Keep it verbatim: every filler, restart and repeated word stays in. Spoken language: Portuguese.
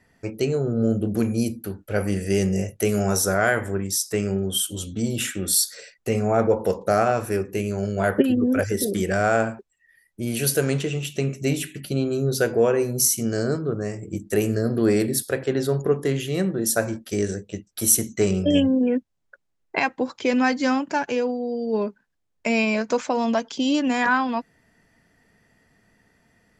E tem um mundo bonito para viver, né? Tem umas árvores, tem os, os bichos, tem uma água potável, tem um ar puro para Sim, sim. respirar. E justamente a gente tem que, desde pequenininhos agora, ir ensinando, né? E treinando eles para que eles vão protegendo essa riqueza que, que se tem, né? Sim. É, porque não adianta eu, é, eu tô falando aqui, né? Ah, o